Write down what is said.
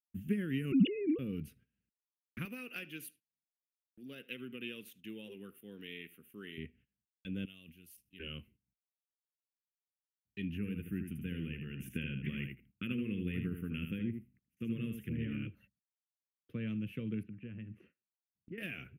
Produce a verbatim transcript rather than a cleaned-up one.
very own game modes. How about I just let everybody else do all the work for me for free, and then I'll just, you know, enjoy the fruits of their labor instead. Like, I don't want to labor for nothing. Someone else can do it. Play on the shoulders of giants. Yeah,